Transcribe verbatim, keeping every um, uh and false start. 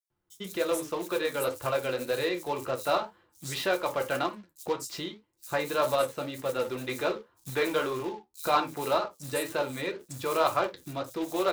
ಈ ಕೆಲವು ಸೌಕರ್ಯಗಳ ಸ್ಥಳಗಳೆಂದರೆ ಕೋಲ್ಕತ್ತಾ, ವಿಶಾಖಪಟ್ಟಣಂ, ಕೊಚ್ಚಿ, ಹೈದರಾಬಾದ್ ಸಮೀಪದ ದುಂಡಿಗಲ್, ಬೆಂಗಳೂರು, ಕಾನ್ಪುರ, ಜೈಸಲ್ಮೇರ್, ಜೋರಾಹಟ್ ಮತ್ತು ಗೋರಖ್